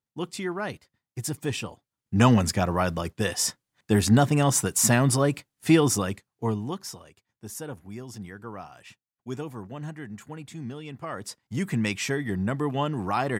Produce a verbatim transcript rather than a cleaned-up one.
Look to your right. It's official. No one's got a ride like this. There's nothing else that sounds like, feels like, or looks like the set of wheels in your garage. With over one hundred twenty-two million parts, you can make sure your number one ride or